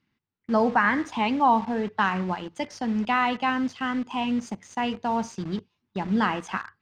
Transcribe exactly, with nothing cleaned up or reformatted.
老闆請我去大圍積信街間餐廳食西多士飲奶茶